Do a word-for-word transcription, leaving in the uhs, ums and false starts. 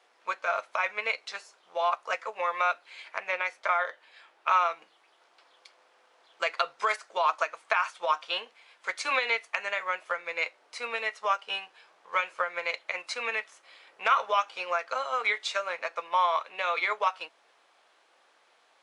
with a five minute just walk, like a warm-up, and then I start um, like a brisk walk, like a fast walking for two minutes, and then I run for a minute. Two minutes walking, run for a minute, and two minutes not walking like, oh, you're chilling at the mall. No, you're walking